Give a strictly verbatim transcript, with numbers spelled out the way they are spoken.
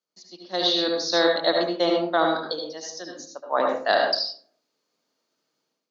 It's because you observe everything from a distance, the boy said.